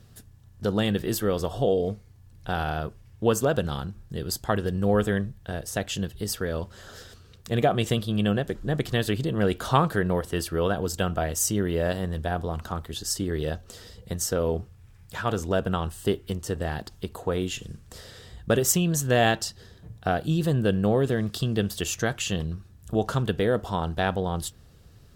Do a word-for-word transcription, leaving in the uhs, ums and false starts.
the land of Israel as a whole uh, was Lebanon. It was part of the northern uh, section of Israel. And it got me thinking, you know, Nebuchadnezzar, he didn't really conquer North Israel. That was done by Assyria, and then Babylon conquers Assyria. And so how does Lebanon fit into that equation? But it seems that uh, even the northern kingdom's destruction will come to bear upon Babylon's